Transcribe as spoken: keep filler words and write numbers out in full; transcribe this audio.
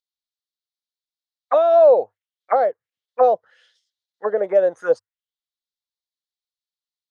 Oh! Alright. Well, we're gonna get into this